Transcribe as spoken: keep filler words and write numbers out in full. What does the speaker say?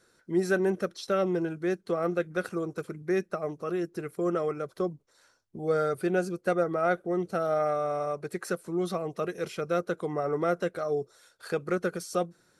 ميزة ان انت بتشتغل من البيت وعندك دخل وانت في البيت عن طريق التليفون او اللابتوب، وفي ناس بتتابع معاك، وانت بتكسب فلوس عن طريق ارشاداتك ومعلوماتك او خبرتك السابقة